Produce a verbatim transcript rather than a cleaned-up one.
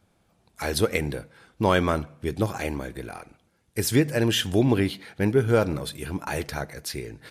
Also Ende. Neumann wird noch einmal geladen. Es wird einem schwummrig, wenn Behörden aus ihrem Alltag erzählen.